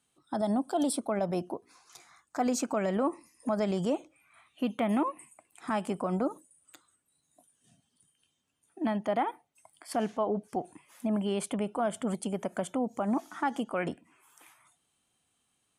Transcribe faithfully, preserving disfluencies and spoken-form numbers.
ಅದನ್ನು ಕಲಿಸಿಕೊಳ್ಳಬೇಕು. ಕಲಿಸಿಕೊಳ್ಳಲು ಮೊದಲಿಗೆ ಹಿಟ್ಟನ್ನು ಹಾಕಿಕೊಂಡು ನಂತರ ಸ್ವಲ್ಪ ಉಪ್ಪು, ನಿಮಗೆ ಎಷ್ಟು ಬೇಕೋ ಅಷ್ಟು ರುಚಿಗೆ ತಕ್ಕಷ್ಟು ಉಪ್ಪನ್ನು ಹಾಕಿಕೊಳ್ಳಿ.